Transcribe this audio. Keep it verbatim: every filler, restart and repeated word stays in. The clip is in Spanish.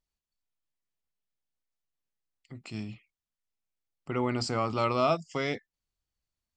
Ok. Pero bueno, Sebas, la verdad fue